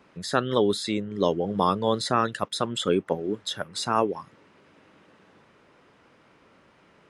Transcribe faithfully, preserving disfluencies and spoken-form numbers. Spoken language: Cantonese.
新路線來往馬鞍山及深水埗長沙灣